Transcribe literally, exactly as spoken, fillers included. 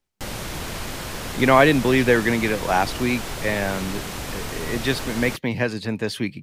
You know, I didn't believe they were gonna get it last week, and it just makes me hesitant this week